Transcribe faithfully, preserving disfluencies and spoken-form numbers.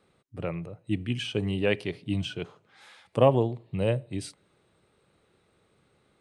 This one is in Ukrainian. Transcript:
бренда. І більше ніяких інших правил не існує.